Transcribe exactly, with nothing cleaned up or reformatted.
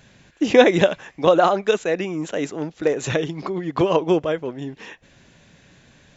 ya ya got the uncle selling inside his own flat sia he go we go out go buy from him